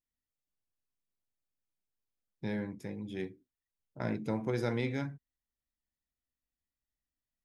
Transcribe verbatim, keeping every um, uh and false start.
Eu entendi. Ah, então, pois, amiga,